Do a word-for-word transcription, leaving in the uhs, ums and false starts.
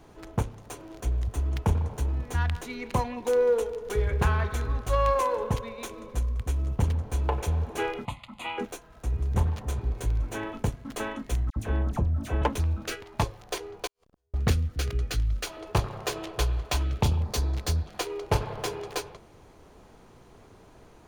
Natty Bongo, where are you going?